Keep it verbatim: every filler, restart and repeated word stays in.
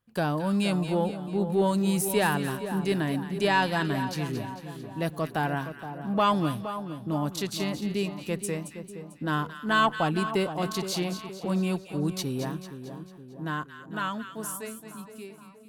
ka onye mbụ bụbu onye isi ala ndị agha Naịjirịa lekọtara mgbanwe n'ọchịchị ndị nkịtị na na-akwalite ọchịchị onye kwuo uche ya na na nkwụsi ike